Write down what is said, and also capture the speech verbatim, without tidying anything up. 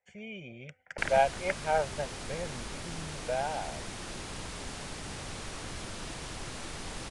See that it hasn't been too bad.